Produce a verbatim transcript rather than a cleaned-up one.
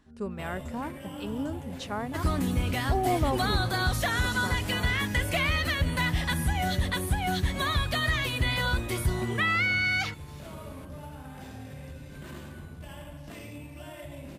to America and England and China, all over.